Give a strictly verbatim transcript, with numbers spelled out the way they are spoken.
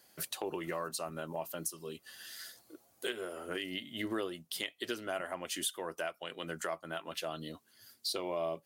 total yards on them offensively. Uh, you really can't. It doesn't matter how much you score at that point when they're dropping that much on you. So uh,